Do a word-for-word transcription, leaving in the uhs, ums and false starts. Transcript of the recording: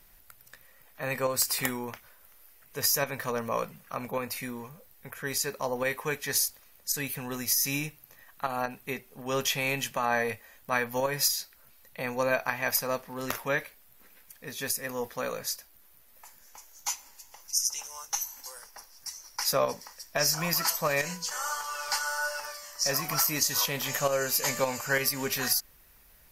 and it goes to the seven color mode. I'm going to increase it all the way quick just so you can really see. Uh, it will change by my voice, and what I have set up really quick is just a little playlist. So as the music's playing, as you can see, it's just changing colors and going crazy, which is